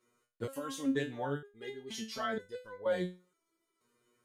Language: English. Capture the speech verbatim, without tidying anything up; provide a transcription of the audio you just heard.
The first one didn't work. Maybe we should try it a different way.